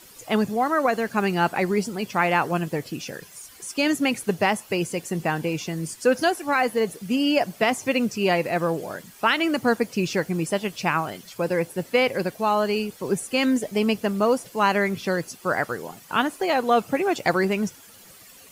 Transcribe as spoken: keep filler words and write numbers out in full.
And with warmer weather coming up, I recently tried out one of their t-shirts. Skims makes the best basics and foundations, so it's no surprise that it's the best fitting tee I've ever worn. Finding the perfect t-shirt can be such a challenge, whether it's the fit or the quality, but with Skims, they make the most flattering shirts for everyone. Honestly, I love pretty much everything